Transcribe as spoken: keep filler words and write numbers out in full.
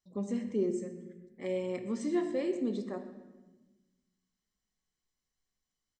com certeza. É, você já fez meditação?